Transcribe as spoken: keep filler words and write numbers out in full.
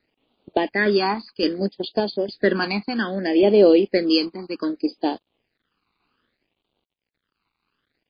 batallas que en muchos casos permanecen aún a día de hoy pendientes de conquistar.